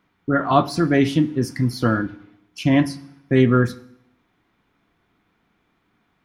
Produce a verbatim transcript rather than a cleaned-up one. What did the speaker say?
Where observation is concerned, chance favors